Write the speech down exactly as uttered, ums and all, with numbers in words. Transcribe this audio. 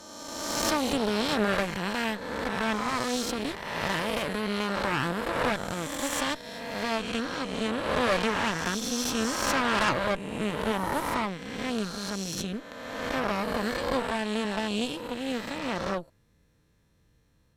Theo đó, cơ quan liên bang Mỹ cũng như các nhà bầu